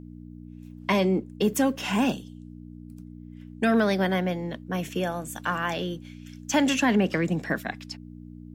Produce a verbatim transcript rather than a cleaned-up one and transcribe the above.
And it's okay. Normally when I'm in my feels, I tend to try to make everything perfect.